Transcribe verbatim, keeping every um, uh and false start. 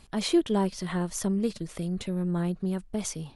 I should like to have some little thing to remind me of Bessie.